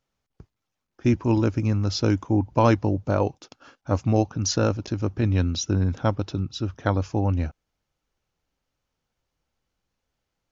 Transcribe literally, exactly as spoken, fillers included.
People living in the so-called Bible Belt have more conservative opinions than inhabitants of California.